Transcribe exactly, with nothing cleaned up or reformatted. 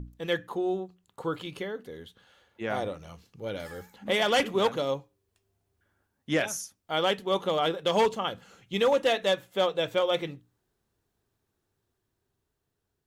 And they're cool, quirky characters. Yeah. I don't know. Whatever. Hey, I liked Wilco. Yes. Yeah, I liked Wilco I, the whole time. You know what that, that felt that felt like in